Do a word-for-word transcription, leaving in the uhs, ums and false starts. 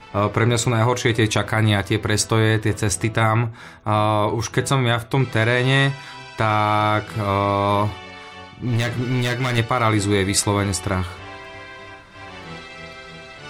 Pre mňa sú najhoršie tie čakania, tie prestoje, tie cesty tam. Už keď som ja v tom teréne, tak nejak, nejak ma neparalizuje vyslovene strach.